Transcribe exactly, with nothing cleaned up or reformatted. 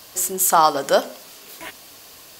sağladı.